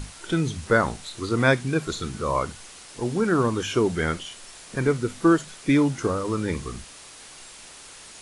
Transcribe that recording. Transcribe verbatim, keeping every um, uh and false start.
Upton's Bounce was a magnificent dog, a winner on the show bench, and of the first field trial in England.